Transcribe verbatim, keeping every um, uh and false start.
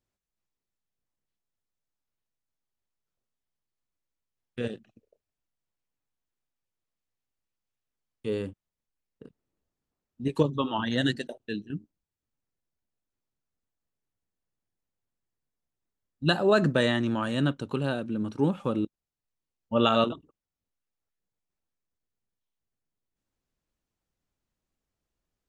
اوكي. اوكي. ليك وجبة معينة كده في الجيم؟ لا، وجبة يعني معينة بتاكلها قبل ما تروح، ولا ولا على الله؟